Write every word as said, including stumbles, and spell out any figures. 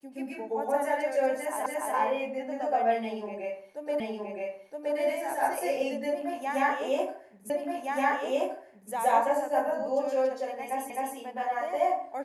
क्योंकि बहुत सारे चर्चेस हैं, सारे एक दिन में तो कवर नहीं होंगे, तो मैं नहीं होंगे तो मेरे हिसाब से एक दिन में या एक दिन में या एक ज्यादा से ज्यादा दो चर्च चलने का सीन बनाते हैं और